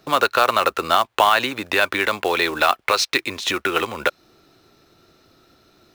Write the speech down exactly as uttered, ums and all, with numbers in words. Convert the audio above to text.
മതക്കാർ നടത്തുന്ന പാലി വിദ്യാപീഠം പോലെയുള്ള ട്രസ്റ്റ് ഇൻസ്റ്റിറ്റ്യൂട്ടുകളുമുണ്ട്.